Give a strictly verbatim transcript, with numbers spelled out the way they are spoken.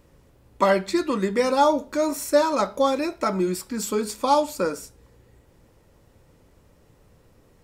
Partido Liberal cancela quarenta mil inscrições falsas.